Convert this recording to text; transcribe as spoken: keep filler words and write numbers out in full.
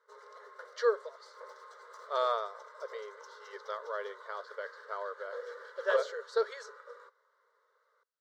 True or false? Uh, I mean, he is not writing House of X and Power of X. But that's but, true. So he's...